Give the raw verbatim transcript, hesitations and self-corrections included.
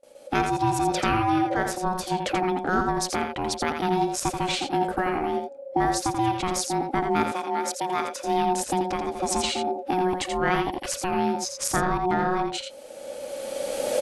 as it is entirely impossible to determine all those factors by any sufficient inquiry. Most of the adjustment of a method must be left to the instinct of the physician, in which right experience, solid knowledge,